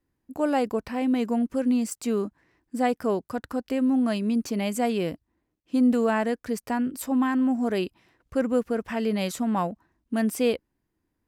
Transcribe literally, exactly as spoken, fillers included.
गलाय गथाय मैगंफोरनि स्ट्यु, जायखौ खटखटे मुङै मिन्थिनाय जायो, हिन्दु आरो खृस्टान समान महरै फोरबोफोर फालिनाय समाव मोनसे